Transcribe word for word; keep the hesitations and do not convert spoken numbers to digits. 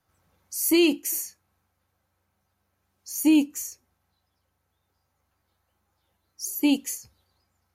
six, six, six.